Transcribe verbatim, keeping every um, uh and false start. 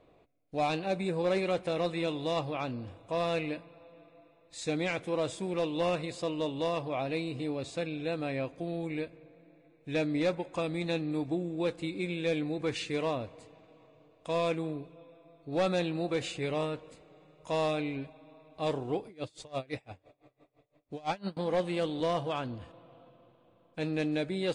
وعن أبي هريرة رضي الله عنه قال: سمعت رسول الله صلى الله عليه وسلم يقول: لم يبق من النبوة إلا المبشرات. قالوا: وما المبشرات؟ قال: الرؤيا الصالحة. وعنه رضي الله عنه أن النبي